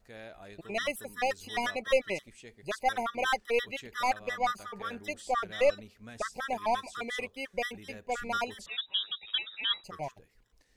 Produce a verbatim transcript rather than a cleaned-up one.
a je to vždycky všech expertů očekáváme také růst reálných mezd, který vysoce lidé přímo počtech.